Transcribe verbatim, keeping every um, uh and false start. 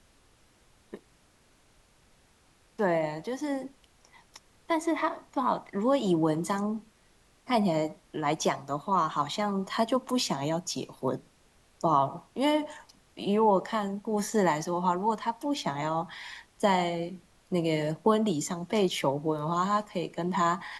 对，就是，但是他不好。如果以文章看起来来讲的话，好像他就不想要结婚，不好，因为以我看故事来说的话，如果他不想要在那个婚礼上被求婚的话，他可以跟他